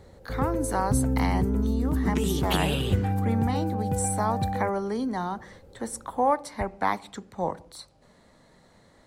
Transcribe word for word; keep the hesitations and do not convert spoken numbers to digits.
Kansas and New Hampshire remained with South Carolina to escort her back to port.